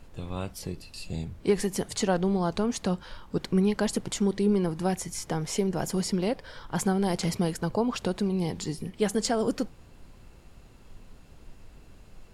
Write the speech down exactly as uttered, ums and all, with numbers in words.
двадцать семь. Я, кстати, вчера думала о том, что вот мне кажется, почему-то именно в двадцать семь - двадцать восемь лет основная часть моих знакомых что-то меняет в жизни. Я сначала вот тут